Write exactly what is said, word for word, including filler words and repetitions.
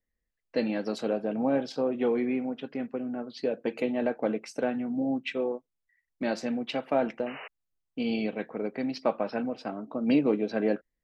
Tenías dos horas de almuerzo. Yo viví mucho tiempo en una ciudad pequeña, la cual extraño mucho, me hace mucha falta. Y recuerdo que mis papás almorzaban conmigo. Yo salía al